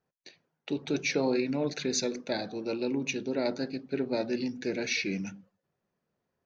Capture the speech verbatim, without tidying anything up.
Tutto ciò è inoltre esaltato dalla luce dorata che pervade l'intera scena.